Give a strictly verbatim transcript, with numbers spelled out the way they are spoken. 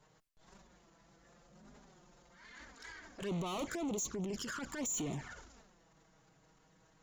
Рыбалка в Республике Хакасия.